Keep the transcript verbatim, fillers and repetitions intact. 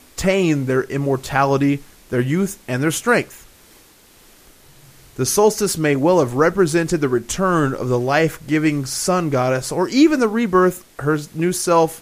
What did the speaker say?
retain their immortality, their youth, and their strength. The solstice may well have represented the return of the life-giving sun goddess, or even the rebirth, her new self